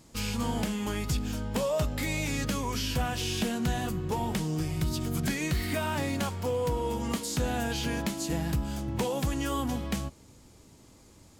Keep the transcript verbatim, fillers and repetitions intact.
Мить, поки душа ще не болить, вдихай наповну це життя, бо в ньому